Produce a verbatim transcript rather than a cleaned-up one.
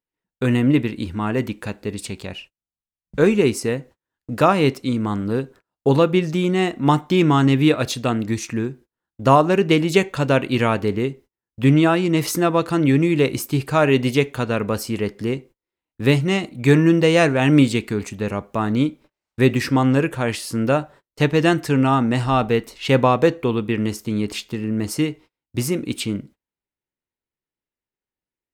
önemli bir ihmale dikkatleri çeker. Öyleyse gayet imanlı, olabildiğine maddi manevi açıdan güçlü, dağları delecek kadar iradeli, dünyayı nefsine bakan yönüyle istihkar edecek kadar basiretli, vehne gönlünde yer vermeyecek ölçüde Rabbani ve düşmanları karşısında tepeden tırnağa mehabet, şebabet dolu bir neslin yetiştirilmesi bizim için